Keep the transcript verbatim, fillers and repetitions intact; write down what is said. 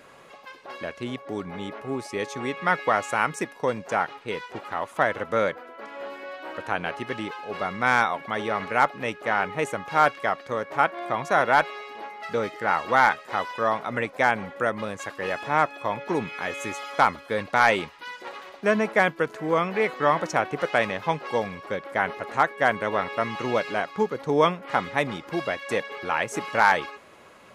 และที่ญี่ปุ่นมีผู้เสียชีวิตมากกว่าสามสิบคนจากเหตุภูเขาไฟระเบิดประธานาธิบดีโอบามาออกมายอมรับในการให้สัมภาษณ์กับโทรทัศน์ของสหรัฐโดยกล่าวว่าข่าวกรองอเมริกันประเมินศักยภาพของกลุ่มไอซิสต่ำเกินไปและในการประท้วงเรียกร้องประชาธิปไตยในฮ่องกงเกิดการปะทะกันระหว่างตำรวจและผู้ประท้วงทำให้มีผู้บาดเจ็บหลายสิบราย